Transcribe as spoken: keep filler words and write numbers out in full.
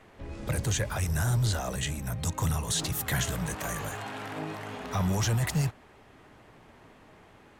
Pretože aj nám záleží na dokonalosti v každom detaile. A môžeme k nej